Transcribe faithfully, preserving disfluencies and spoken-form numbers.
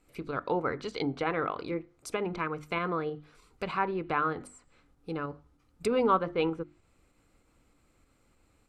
people are over, just in general. You're spending time with family, but how do you balance, you know, doing all the things